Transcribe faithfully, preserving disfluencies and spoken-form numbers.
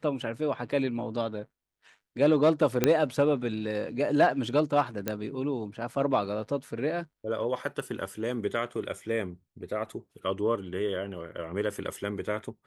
جلطه ومش عارف ايه، وحكى لي الموضوع ده. جاله جلطه في الرئه بسبب ال... جا... لا مش جلطه واحده، ده بيقولوا مش عارف اربع جلطات في الرئه. لا هو حتى في الافلام بتاعته الافلام بتاعته الادوار اللي هي يعني عاملها في الافلام بتاعته